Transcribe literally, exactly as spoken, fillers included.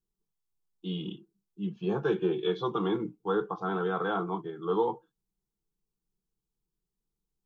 Y, y fíjate que eso también puede pasar en la vida real, ¿no? Que luego